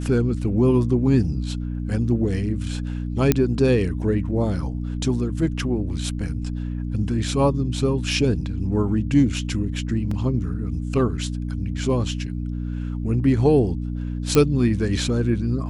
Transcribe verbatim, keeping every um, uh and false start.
them at the will of the winds and the waves, night and day a great while, till their victual was spent, and they saw themselves shent, and were reduced to extreme hunger and thirst and exhaustion. When behold, suddenly they sighted an